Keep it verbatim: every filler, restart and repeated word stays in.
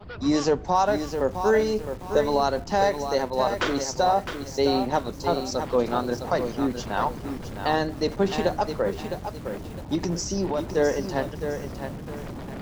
use their products for free. They have a lot of text, they have a lot of free stuff, they have a ton of stuff going on. They're quite huge now, and they push you to upgrade. You can see what their intent